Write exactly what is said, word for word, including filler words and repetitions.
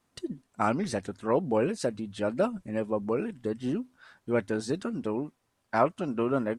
Amis had to throw bullets at each other, and if a bullet hit you, you had to sit and do, out and do the next